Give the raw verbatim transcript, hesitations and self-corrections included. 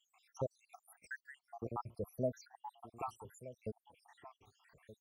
the flex, the flex,